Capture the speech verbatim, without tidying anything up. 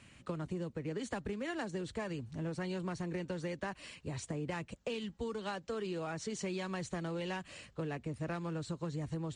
Conocido periodista, primero las de Euskadi, en los años más sangrientos de ETA y hasta Irak. El Purgatorio, así se llama esta novela con la que cerramos los ojos y hacemos